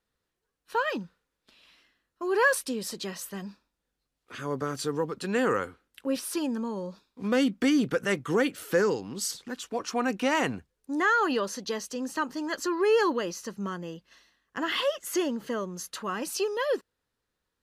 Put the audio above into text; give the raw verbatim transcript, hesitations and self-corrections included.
Fine. What else do you suggest, then? How about a Robert De Niro? We've seen them all. Maybe, but they're great films. Let's watch one again. Now you're suggesting something that's a real waste of money. And I hate seeing films twice, you know.